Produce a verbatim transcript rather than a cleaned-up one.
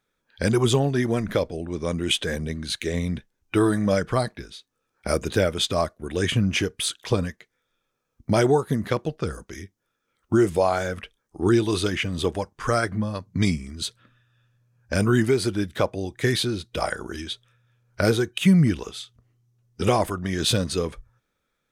And it was only when coupled with understandings gained during my practice at the Tavistock Relationships Clinic, my work in couple therapy revived realizations of what pragma means and revisited couple cases diaries as a cumulus that offered me a sense of